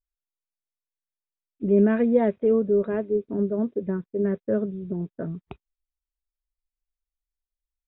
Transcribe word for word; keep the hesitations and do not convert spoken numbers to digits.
Il est marié à Théodora, descendante d'un sénateur byzantin.